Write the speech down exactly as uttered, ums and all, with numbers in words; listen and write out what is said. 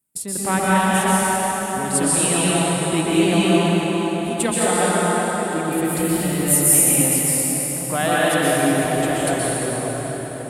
Listen to the podcast. There's a meal, a big meal. He jumped out, give me fifteen minutes, and I'm glad I was able to